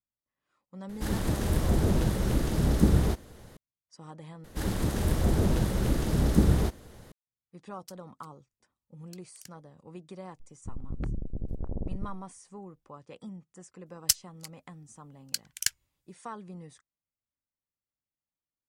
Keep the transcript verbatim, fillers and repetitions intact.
Och när mina så hade henne. Vi pratade om allt och hon lyssnade och vi grät tillsammans. Min mamma svor på att jag inte skulle behöva känna mig ensam längre. Ifall vi nu